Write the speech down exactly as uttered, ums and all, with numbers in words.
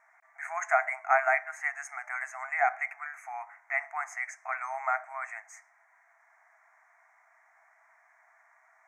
Before starting, I'd like to say this method is only applicable for ten point six or lower Mac versions.